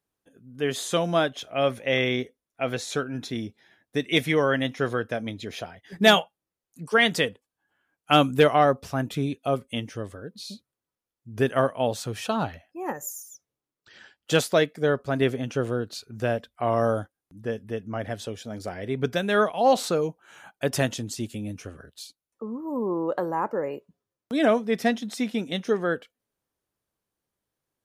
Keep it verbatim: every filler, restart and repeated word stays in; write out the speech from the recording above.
there's so much of a of a certainty that if you are an introvert, that means you're shy. Now, granted, um, there are plenty of introverts that are also shy. Yes. Just like there are plenty of introverts that are that that might have social anxiety, but then there are also attention-seeking introverts. Ooh, elaborate. You know, the attention-seeking introvert